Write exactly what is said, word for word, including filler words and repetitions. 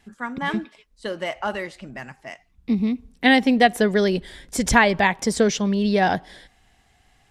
from them so that others can benefit. Mm-hmm. And I think that's a really, to tie it back to social media,